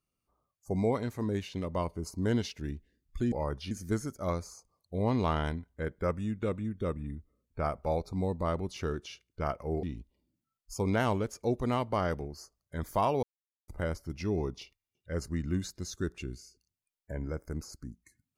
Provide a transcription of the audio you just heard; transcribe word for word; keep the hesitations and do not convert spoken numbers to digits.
For more information about this ministry, please visit us online at w w w dot baltimore bible church dot org. So now let's open our Bibles and follow Pastor George as we loose the scriptures and let them speak.